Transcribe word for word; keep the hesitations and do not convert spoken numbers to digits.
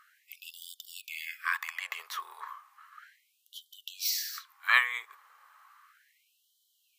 had the leading to, to do this very